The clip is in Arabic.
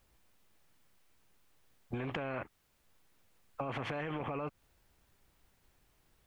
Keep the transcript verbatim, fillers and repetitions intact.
ان انت اه ففاهم وخلاص.